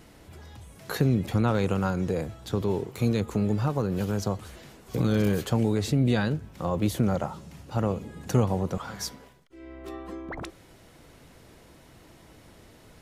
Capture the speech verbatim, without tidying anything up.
큰 변화가 일어나는데 저도 굉장히 궁금하거든요. 그래서 오늘 전국의 신비한 어, 미술나라 바로 들어가 보도록 하겠습니다.